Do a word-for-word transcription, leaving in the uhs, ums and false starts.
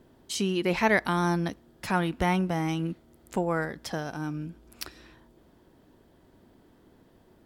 she they had her on Comedy Bang Bang for to um